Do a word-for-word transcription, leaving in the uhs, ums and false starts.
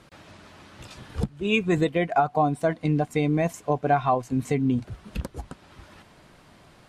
We visited a concert in the famous Opera House in Sydney.